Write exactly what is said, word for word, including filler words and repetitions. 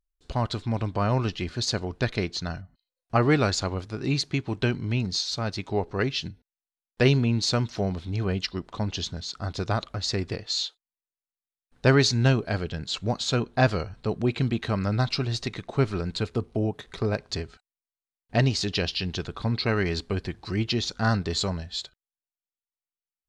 part of modern biology for several decades now. I realise, however, that these people don't mean society cooperation. They mean some form of New Age group consciousness, and to that I say this. There is no evidence whatsoever that we can become the naturalistic equivalent of the Borg Collective. Any suggestion to the contrary is both egregious and dishonest.